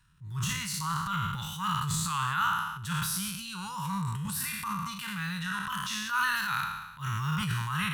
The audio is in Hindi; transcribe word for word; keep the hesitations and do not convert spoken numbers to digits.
मुझे इस बात पर बहुत गुस्सा आया जब सीईओ हम दूसरी पंक्ति के मैनेजरों पर चिल्लाने लगा, और वह भी हमारे